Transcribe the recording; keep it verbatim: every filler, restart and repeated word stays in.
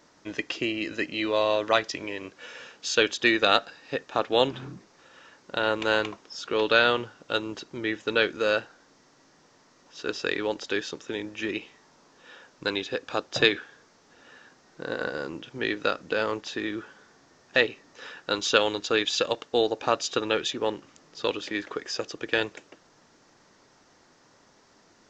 the key that you are writing in. So to do that, hit pad one and then scroll down and move the note there. So say you want to do something in G, and then you'd hit pad two and move that down to A, and so on until you've set up all the pads to the notes you want. So I'll just use quick setup again.